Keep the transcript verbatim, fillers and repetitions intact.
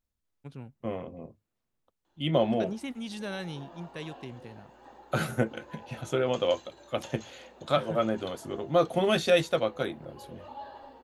もちろん。うんうん。今なんかもにせんにじゅうななねん引退予定みたいな。う、いや、それはまだわか、わかんない、わか、わかんないと思いますけど、まあ、この前試合したばっかりなんですよね。